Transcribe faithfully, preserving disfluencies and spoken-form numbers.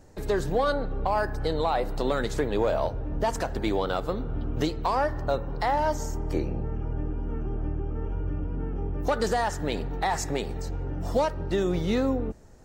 If there's one art in life to learn extremely well, that's got to be one of them. The art of asking. What does ask mean? Ask means, what do you